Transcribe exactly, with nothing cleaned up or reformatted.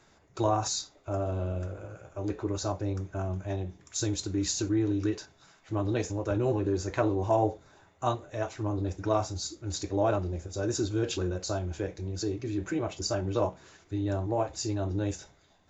glass, uh, a liquid or something, um, and it seems to be severely lit from underneath. And what they normally do is they cut a little hole un out from underneath the glass and, and stick a light underneath it. So this is virtually that same effect, and you see it gives you pretty much the same result. The um, light sitting underneath